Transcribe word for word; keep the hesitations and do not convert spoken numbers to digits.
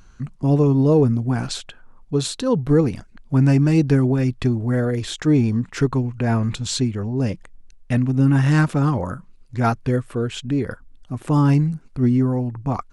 although low in the west, was still brilliant when they made their way to where a stream trickled down to Cedar Lake, and within a half hour got their first deer, a fine three-year-old buck.